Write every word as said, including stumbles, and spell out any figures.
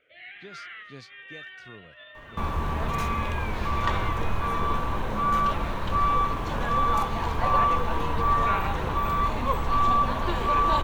Just, just get through it.